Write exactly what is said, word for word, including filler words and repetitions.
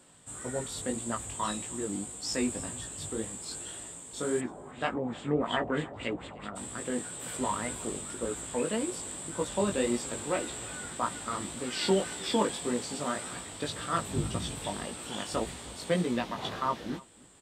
I want to spend enough time to really savour that experience. So that means no, I don't take, um, I don't fly for, to go for holidays, because holidays are great, but um, they're short, short experiences, and I just can't feel justified for myself spending that much carbon